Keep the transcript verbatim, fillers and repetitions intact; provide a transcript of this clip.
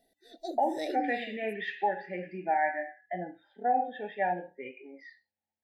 Ook professionele sport heeft die waarde en een grote sociale betekenis.